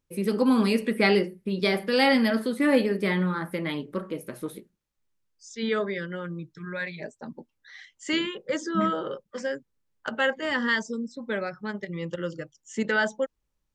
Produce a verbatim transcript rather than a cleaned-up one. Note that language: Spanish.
Sí, son como muy especiales. Si ya está el arenero sucio, ellos ya no hacen ahí porque está sucio. Sí, obvio, no, ni tú lo harías tampoco. Sí, eso, o sea, aparte, ajá, son súper bajo mantenimiento los gatos. Si te vas por